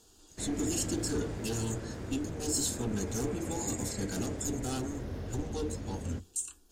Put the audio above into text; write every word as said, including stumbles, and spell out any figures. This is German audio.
So berichtete er regelmäßig von der Derby-Woche auf der Galopprennbahn Hamburg-Horn.